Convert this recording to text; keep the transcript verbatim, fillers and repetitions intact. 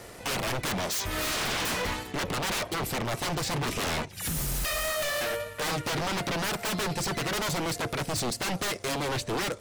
Arrancamos. La primera información de servicio. El termómetro marca veintisiete grados en este preciso instante en el exterior.